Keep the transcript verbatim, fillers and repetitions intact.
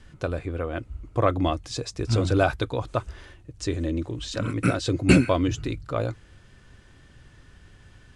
tälle hirveän pragmaattisesti, että se on se lähtökohta, että siihen ei niin kuin sisällä mitään sen kummempaa mystiikkaa. Ja